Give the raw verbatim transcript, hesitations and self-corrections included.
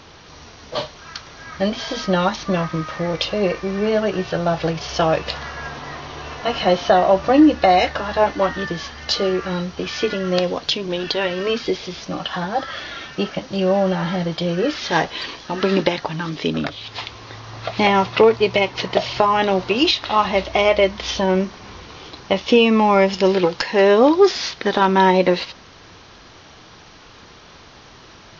And this is nice Melbourne Pour too. It really is a lovely soap. Okay, so I'll bring you back. I don't want you to, to um, be sitting there watching me doing this. This is not hard. You can, you all know how to do this. So I'll bring you back when I'm finished. Now I've brought you back for the final bit. I have added some, a few more of the little curls that I made of